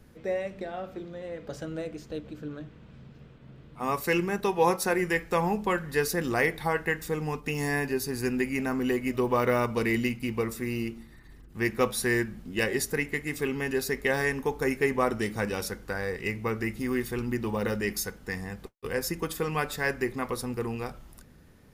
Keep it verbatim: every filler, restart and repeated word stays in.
देखते हैं क्या फिल्में पसंद है, किस टाइप की फिल्में? आ, फिल्में तो बहुत सारी देखता हूँ, पर जैसे लाइट हार्टेड फिल्म होती हैं, जैसे जिंदगी ना मिलेगी दोबारा, बरेली की बर्फी, वेकअप से, या इस तरीके की फिल्में, जैसे क्या है इनको कई कई बार देखा जा सकता है, एक बार देखी हुई फिल्म भी दोबारा देख सकते हैं, तो, तो ऐसी कुछ फिल्म आज शायद देखना पसंद करूंगा।